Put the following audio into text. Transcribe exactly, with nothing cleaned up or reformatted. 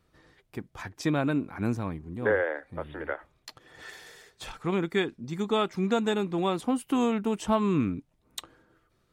이렇게 밝지만은 않은 상황이군요. 네, 맞습니다. 네. 자, 그러면 이렇게 리그가 중단되는 동안 선수들도 참